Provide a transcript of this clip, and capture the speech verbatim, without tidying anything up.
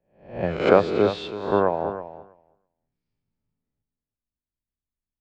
and justice for all.